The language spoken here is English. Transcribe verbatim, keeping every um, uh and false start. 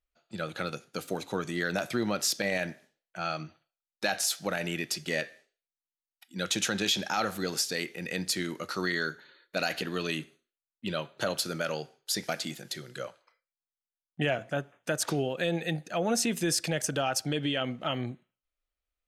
you know, kind of the, the fourth quarter of the year. And that three month span, um, that's what I needed to get, you know, to transition out of real estate and into a career that I could really, you know, pedal to the metal, sink my teeth into and go. Yeah, that that's cool. And and I want to see if this connects the dots. Maybe I'm I'm